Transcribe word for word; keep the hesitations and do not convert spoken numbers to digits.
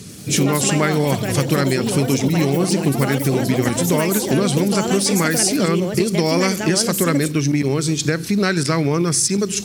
O nosso maior faturamento foi em dois mil e onze, com quarenta e um bilhões de dólares. E nós vamos aproximar esse ano, em dólar, esse faturamento de dois mil e onze, a gente deve finalizar o ano acima dos